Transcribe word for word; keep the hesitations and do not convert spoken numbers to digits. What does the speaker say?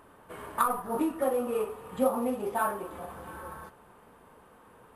आप वही करेंगे जो हमने निसार लिखा।